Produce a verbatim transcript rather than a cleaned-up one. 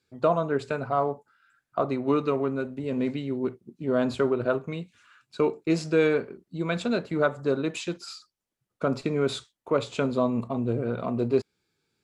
don't understand how how they would or would not be, and maybe you would your answer will help me. So is the you mentioned that you have the Lipschitz continuous questions on on the on the disk.